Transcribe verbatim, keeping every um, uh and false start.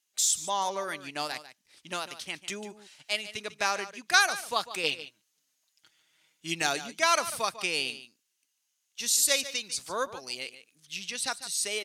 smaller and you know that you know that they can't do anything about it, you gotta fucking, you know, you gotta fucking just say things verbally. You just have to say it